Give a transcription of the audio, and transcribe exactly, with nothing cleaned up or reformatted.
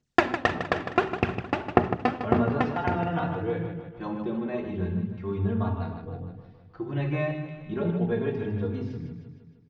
얼마 전 사랑하는 아들을 병 때문에 잃은 교인을 만났고 그분에게 이런 고백을 들은 적이 있습니다.